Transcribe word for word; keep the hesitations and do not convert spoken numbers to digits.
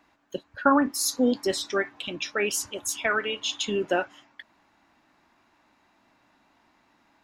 The current school district can trace its heritage to the